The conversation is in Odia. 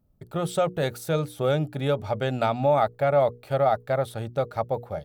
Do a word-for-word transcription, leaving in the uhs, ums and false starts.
ମାଇକ୍ରୋସଫ୍ଟ ଏକ୍ସେଲ୍ ସ୍ୱୟଂକ୍ରିୟ ଭାବେ ନାମ ଆକାର ଅକ୍ଷର ଆକାର ସହିତ ଖାପ ଖୁଆଏ ।